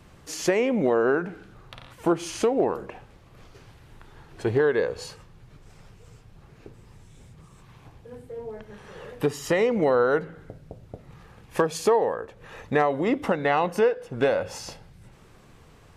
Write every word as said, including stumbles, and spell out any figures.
Same word for sword. So here it is. The same word for sword. The same word for sword. Now we pronounce it this.